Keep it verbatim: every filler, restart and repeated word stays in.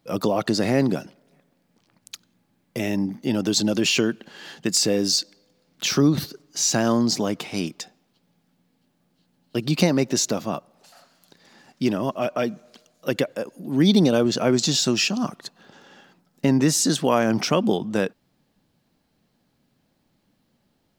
A Glock is a handgun. And, you know, there's another shirt that says, truth sounds like hate. Like, you can't make this stuff up. You know, I, I like uh, reading it, I was, I was just so shocked. And this is why I'm troubled that